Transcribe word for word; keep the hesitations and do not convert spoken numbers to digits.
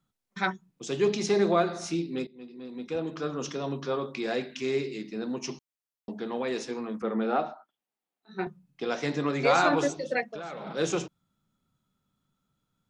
Ajá. O sea, yo quisiera igual, sí, me, me, me queda muy claro, nos queda muy claro que hay que eh, tener mucho, aunque no vaya a ser una enfermedad, ajá, que la gente no diga, eso ah, pues, claro, eso es